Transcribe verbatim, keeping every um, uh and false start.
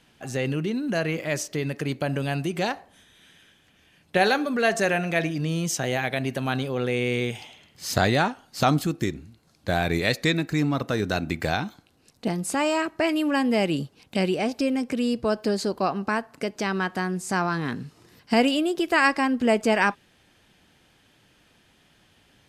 Zainuddin dari S D Negeri Bandungan tiga. Dalam pembelajaran kali ini saya akan ditemani oleh saya Samsudin dari S D Negeri Mertoyudan tiga. Dan saya Penny Wulandari dari S D Negeri Podosoko empat, Kecamatan Sawangan. Hari ini kita akan belajar apa?